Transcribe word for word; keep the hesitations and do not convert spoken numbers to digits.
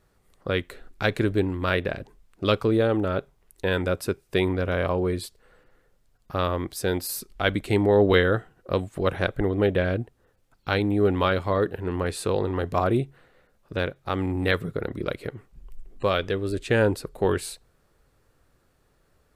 Like, I could have been my dad. Luckily, I'm not. And that's a thing that I always, um, since I became more aware of what happened with my dad, I knew in my heart and in my soul and my body that I'm never going to be like him. But there was a chance, of course,